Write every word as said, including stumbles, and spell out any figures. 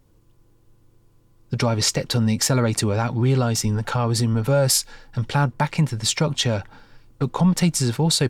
The driver stepped on the accelerator without realising the car was in reverse and ploughed back into the structure, but commentators have also